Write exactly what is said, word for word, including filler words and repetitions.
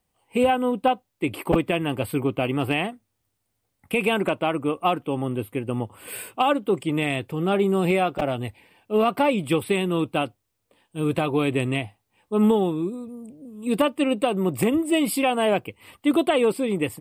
部屋の歌って聞こえたりなんかすることありません？経験ある方ある、あると思うんですけれども、ある時ね、隣の部屋からね、若い女性の歌、歌声でね、もう、歌ってる歌はもう全然知らないわけ。ということは要するにです